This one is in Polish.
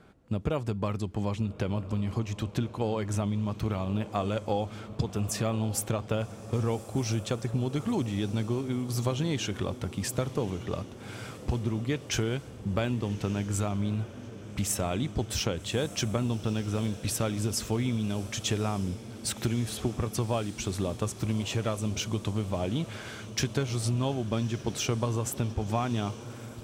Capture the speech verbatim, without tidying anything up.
Naprawdę bardzo poważny temat, bo nie chodzi tu tylko o egzamin maturalny, ale o potencjalną stratę roku życia tych młodych ludzi, jednego z ważniejszych lat, takich startowych lat. Po drugie, czy będą ten egzamin pisali? Po trzecie, czy będą ten egzamin pisali ze swoimi nauczycielami, z którymi współpracowali przez lata, z którymi się razem przygotowywali? Czy też znowu będzie potrzeba zastępowania